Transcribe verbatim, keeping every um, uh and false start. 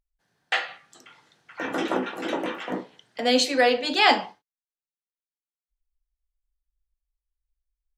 And then you should be ready to begin.